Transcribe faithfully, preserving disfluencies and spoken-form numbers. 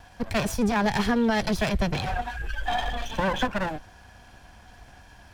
سيدي على أهم الإجراءات هذه. شكرا.